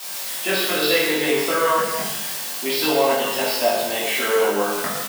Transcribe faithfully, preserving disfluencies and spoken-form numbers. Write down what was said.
Just for the sake of being thorough, we still wanted to test that to make sure it'll work.